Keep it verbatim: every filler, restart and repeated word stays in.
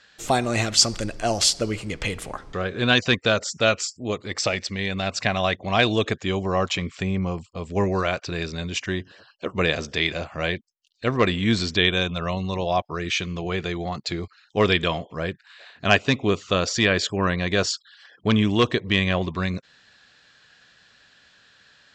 finally have something else that we can get paid for. Right. And I think that's that's what excites me. And that's kind of like when I look at the overarching theme of, of where we're at today as an industry, everybody has data, right? Everybody uses data in their own little operation the way they want to, or they don't, right? And I think with uh, C I scoring, I guess when you look at being able to bring